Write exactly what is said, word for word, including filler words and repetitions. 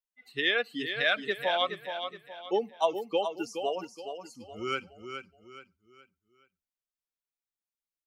hierher, hierher gefahren, um auf Gottes Wort zu hören.